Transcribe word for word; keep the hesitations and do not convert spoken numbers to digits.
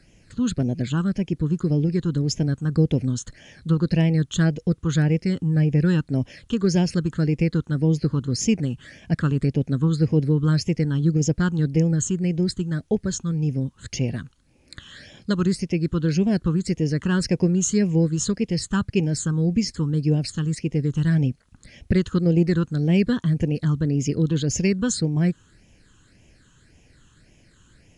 Служба на државата ги повикува луѓето да останат на готовност. Долготрајниот чад од пожарите најверојатно ќе го заслаби квалитетот на воздухот во Сиднеј, а квалитетот на воздухот во областите на југозападниот дел на Сиднеј достигна опасно ниво вчера. Лабористите ги поддржуваат повиците за кралска комисија во високите стапки на самоубиство меѓу австралиските ветерани. Претходно лидерот на Лейбор, Антони Албанизи, одржа средба со Майк